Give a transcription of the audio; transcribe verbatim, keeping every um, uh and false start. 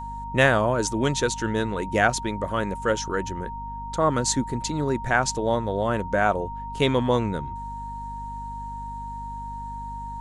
Now, as the Winchester men lay gasping behind the fresh regiment, Thomas, who continually passed along the line of battle, came among them.